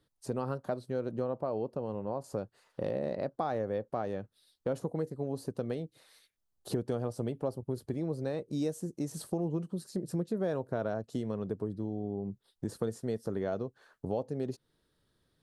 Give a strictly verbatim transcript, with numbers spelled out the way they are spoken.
sendo arrancados de hora, de uma hora pra outra, mano. Nossa, é, é paia, velho, é paia. Eu acho que eu comentei com você também que eu tenho uma relação bem próxima com os primos, né? E esses, esses foram os únicos que se, se mantiveram, cara, aqui, mano, depois do, desse falecimento, tá ligado? Volta e meia eles